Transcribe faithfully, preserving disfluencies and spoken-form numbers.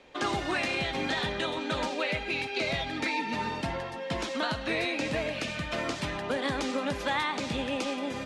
Find him.